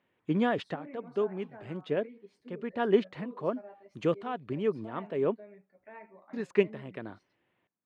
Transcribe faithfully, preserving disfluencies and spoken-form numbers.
ᱤᱧᱟᱹᱜ ᱥᱴᱟᱨᱴᱟᱯ ᱫᱚ ᱢᱤᱫ ᱵᱷᱮᱧᱪᱟᱨ ᱠᱮᱯᱤᱴᱟᱞᱤᱥᱴ ᱴᱷᱮᱱ ᱠᱷᱚᱱ ᱡᱚᱛᱷᱟᱛ ᱵᱤᱱᱤᱭᱳᱜ ᱧᱟᱢ ᱛᱟᱭᱚᱢ ᱨᱟᱹᱥᱠᱟᱹᱧ ᱛᱟᱦᱮᱸ ᱠᱟᱱᱟ ᱾